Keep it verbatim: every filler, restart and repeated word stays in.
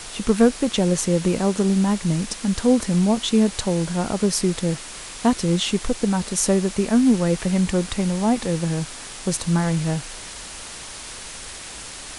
She provoked the jealousy of the elderly magnate, and told him what she had told her other suitor. That is, she put the matter so that the only way for him to obtain a right over her was to marry her.